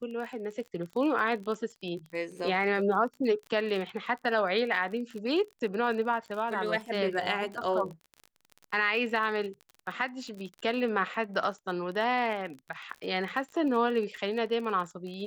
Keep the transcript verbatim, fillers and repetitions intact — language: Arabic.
كل واحد ماسك تليفونه وقاعد باصص فيه، بالظبط يعني ما بنقعدش نتكلم. احنا حتى لو عيلة قاعدين في بيت بنقعد نبعت لبعض كل على واحد الواتساب، بيبقى انا قاعد عايزة اه اخرج، انا عايزة اعمل. محدش بيتكلم مع حد اصلا، وده بح... يعني حاسة ان هو اللي بيخلينا دايما عصبيين